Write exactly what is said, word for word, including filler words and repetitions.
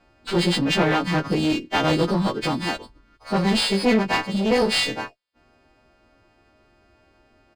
做些什么事儿让他可以达到一个更好的状态了。可能实现了百分之六十吧。